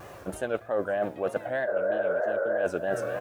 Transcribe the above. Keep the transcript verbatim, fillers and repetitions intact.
incentive program was apparently meeting Jennifer residents